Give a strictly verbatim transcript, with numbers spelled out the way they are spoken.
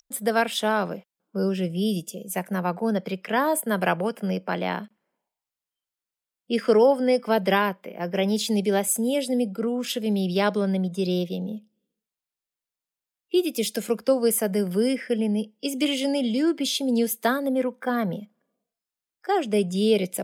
до Варшавы. Вы уже видите из окна вагона прекрасно обработанные поля. Их ровные квадраты, ограниченные белоснежными грушевыми и яблонными деревьями. Видите, что фруктовые сады выхолены и сбережены любящими неустанными руками. Каждая деревца